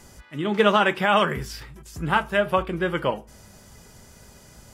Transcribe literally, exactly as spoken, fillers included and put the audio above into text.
and you don't get a lot of calories. It's not that fucking difficult.